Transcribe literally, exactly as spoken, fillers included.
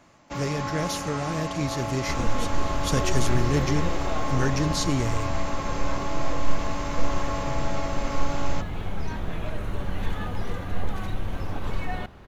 They address varieties of issues such as religion, emergency aid,